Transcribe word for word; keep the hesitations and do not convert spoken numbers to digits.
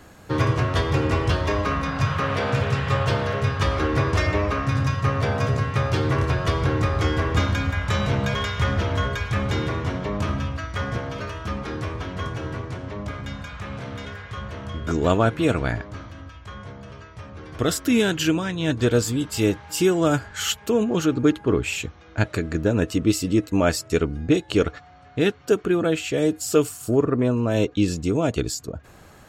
Глава первая. Простые отжимания для развития тела, что может быть проще? А когда на тебе сидит мастер Беккер, это превращается в форменное издевательство.